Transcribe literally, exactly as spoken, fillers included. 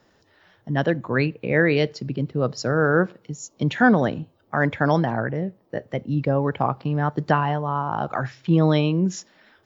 Another great area to begin to observe is internally, our internal narrative, that, that ego we're talking about, the dialogue, our feelings,